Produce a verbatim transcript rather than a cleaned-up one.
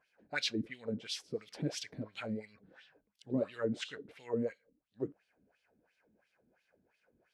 Actually, if you want to just sort of test a campaign, write your own script for it,